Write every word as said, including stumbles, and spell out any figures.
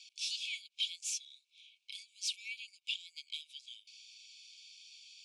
He had a pencil and was writing upon an envelope.